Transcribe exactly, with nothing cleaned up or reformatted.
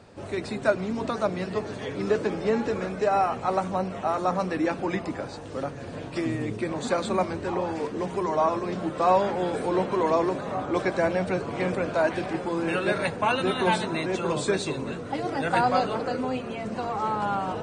Que exista el mismo tratamiento independientemente a, a, las, a las banderías políticas, ¿verdad? Que, que no sean solamente los, los colorados los imputados o, o los colorados los, los que tengan que enfrentar este tipo de, Pero le respaldo de, de, de, de procesos. ¿Hay un respaldo de parte del movimiento a